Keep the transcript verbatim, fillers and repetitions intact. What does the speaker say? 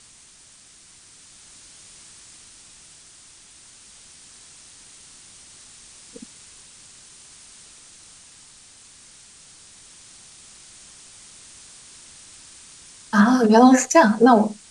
啊，原来是这样。那我